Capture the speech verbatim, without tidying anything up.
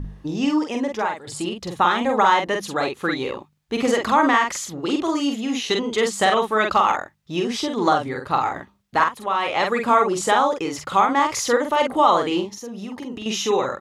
You in the driver's seat to find a ride that's right for you. Because at CarMax, we believe you shouldn't just settle for a car. You should love your car. That's why every car we sell is CarMax certified quality, so you can be sure